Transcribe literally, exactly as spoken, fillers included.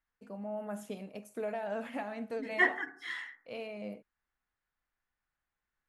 como más bien exploradora, aventurera. Eh,